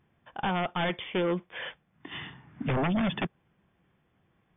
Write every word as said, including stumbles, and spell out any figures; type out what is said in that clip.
uh, art field. Já možná ještě